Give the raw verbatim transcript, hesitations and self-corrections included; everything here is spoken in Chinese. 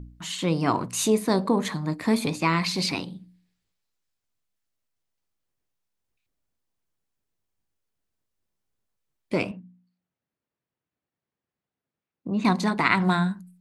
是由七色构成的科学家是谁？对，你想知道答案吗？